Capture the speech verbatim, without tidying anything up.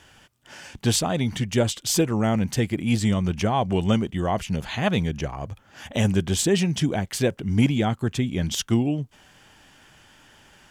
Deciding to just sit around and take it easy on the job will limit your option of having a job, and the decision to accept mediocrity in school